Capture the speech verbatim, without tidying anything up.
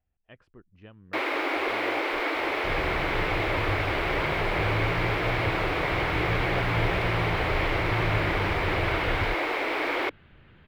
Expert gem.